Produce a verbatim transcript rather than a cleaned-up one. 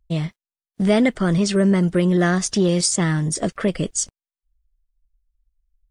ear. Then upon his remembering last year's sounds of crickets,